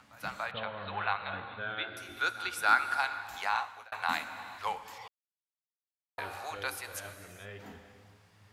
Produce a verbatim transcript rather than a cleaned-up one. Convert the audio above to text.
Staatsanwaltschaft so lange, bis sie wirklich sagen kann, ja oder nein. So. Wo das jetzt